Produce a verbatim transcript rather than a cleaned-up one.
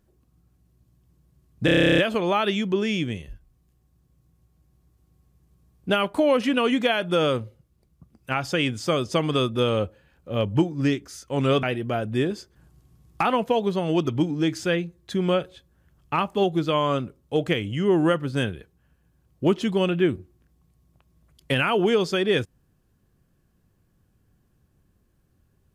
That's what a lot of you believe in. Now, of course, you know, you got the, I say some, some of the, the uh, bootlicks on the other side about this. I don't focus on what the bootlicks say too much. I focus on, okay, you're a representative. What you going to do? And I will say this.